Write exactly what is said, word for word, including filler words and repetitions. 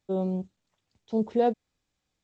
euh, ton club